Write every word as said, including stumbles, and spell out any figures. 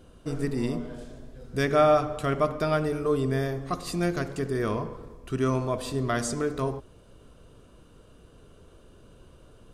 이들이 내가 결박당한 일로 인해 확신을 갖게 되어 두려움 없이 말씀을 더욱